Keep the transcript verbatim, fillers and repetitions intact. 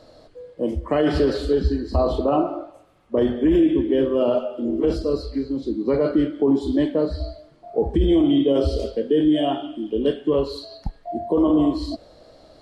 and crisis facing South Sudan by bringing together investors, business executives, policymakers, opinion leaders, academia, intellectuals, economists,